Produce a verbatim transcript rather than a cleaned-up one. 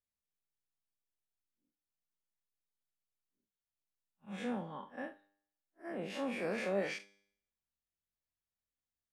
好像哦，哎，那你上学的时候也是。